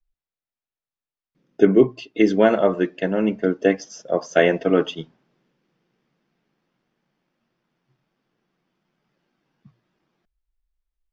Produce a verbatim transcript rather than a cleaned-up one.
The book is one of the canonical texts of Scientology.